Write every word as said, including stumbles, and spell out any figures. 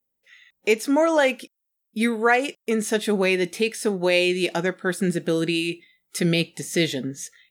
It's more like you write in such a way that takes away the other person's ability to make decisions.